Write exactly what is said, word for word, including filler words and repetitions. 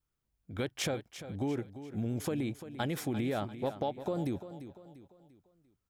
गच्छक, गुर, मूंगफली आनी फुलिया वा पॉपकॉर्न दिवपाक